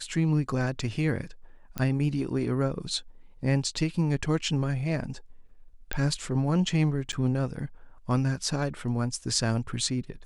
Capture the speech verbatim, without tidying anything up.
Extremely glad to hear it, I immediately arose, and, taking a torch in my hand, passed from one chamber to another on that side from whence the sound proceeded.